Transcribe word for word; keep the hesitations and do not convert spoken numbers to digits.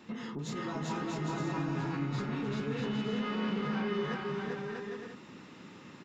उसे